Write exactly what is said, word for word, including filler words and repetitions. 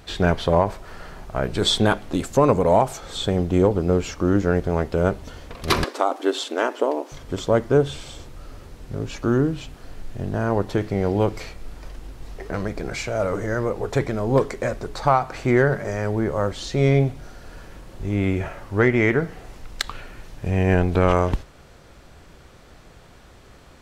snaps off. I just snapped the front of it off, same deal, there's no screws or anything like that. And the top just snaps off, just like this, no screws. And now we're taking a look, I'm making a shadow here, but we're taking a look at the top here, and we are seeing the radiator. And uh,